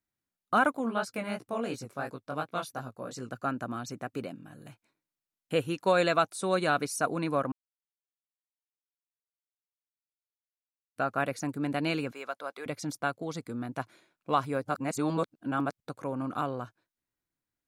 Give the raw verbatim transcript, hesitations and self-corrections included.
Arkun laskeneet poliisit vaikuttavat vastahakoisilta kantamaan sitä pidemmälle. He hikoilevat suojaavissa univormuissa. kahdeksankymmentäneljä tuhatyhdeksänsataakuusikymmentä lahjoita Nesumot Namattokruunun alla.